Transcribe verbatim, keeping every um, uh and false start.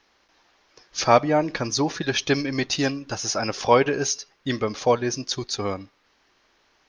Fabian kann so viele Stimmen imitieren, dass es eine Freude ist, ihm beim Vorlesen zuzuhören.